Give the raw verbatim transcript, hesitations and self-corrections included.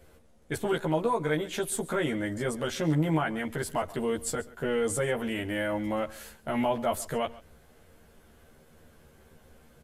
Республика Молдова граничит с Украиной, где с большим вниманием присматриваются к заявлениям молдавского